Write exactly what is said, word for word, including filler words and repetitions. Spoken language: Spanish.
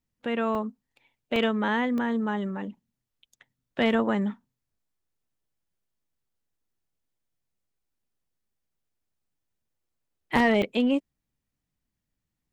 pero, pero mal, mal, mal, mal. Pero bueno, a ver, en